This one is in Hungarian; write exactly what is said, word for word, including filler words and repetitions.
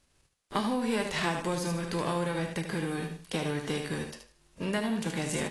A hóhért hátborzongató aura vette körül, kerülték őt. De nem csak ezért.